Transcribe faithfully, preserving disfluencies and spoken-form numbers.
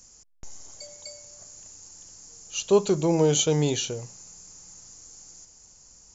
что ты думаешь о мише